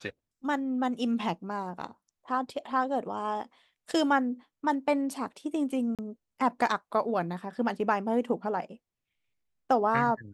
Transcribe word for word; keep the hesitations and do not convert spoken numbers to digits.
เจ็บมันมันอิมแพกมากอะถ้าถ้าเกิดว่า คือมันมันเป็นฉากที่จริงๆ แอบกระอักกระอ่วนนะคะ คือมันอธิบายไม่ค่อยถูกเท่าไหร่ แต่ว่า